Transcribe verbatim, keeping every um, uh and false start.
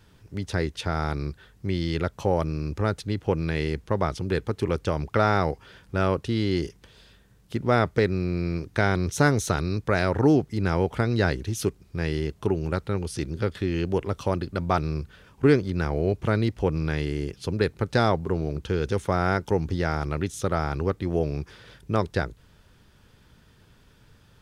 มีชัยชาญมีละครพระราชนิพนธ์ในพระบาทสมเด็จพระจุลจอมเกล้าแล้วที่คิดว่าเป็นการสร้างสรรค์แปรรูปอีเหนาครั้งใหญ่ที่สุดในกรุงรัตนโกสินทร์ก็คือบทละครดึกดำบรรพ์เรื่องอีเหนาพระนิพนธ์ในสมเด็จพระเจ้าบรมวงศ์เธอเจ้าฟ้ากรมพระยานริศรานุวัติวงศ์นอกจาก